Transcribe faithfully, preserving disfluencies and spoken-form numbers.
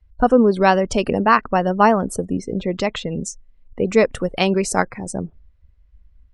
Puffin was rather taken aback by the violence of these interjections. They dripped with angry sarcasm.